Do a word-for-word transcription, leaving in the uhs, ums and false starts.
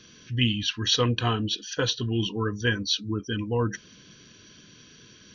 These were sometimes festivals or events within larger